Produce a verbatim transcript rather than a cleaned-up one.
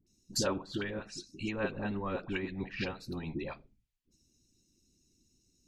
Southwest, he led Anwar trade missions to India.